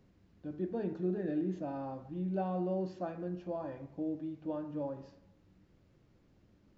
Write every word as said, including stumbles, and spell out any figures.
the people included in the list are Vilma Laus Simon Chua and Koh Bee Tuan Joyce